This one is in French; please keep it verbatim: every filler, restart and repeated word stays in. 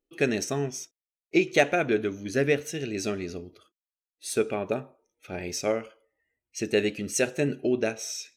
connaissance et capable de vous avertir les uns les autres. Cependant, frères et sœurs, c'est avec une certaine audace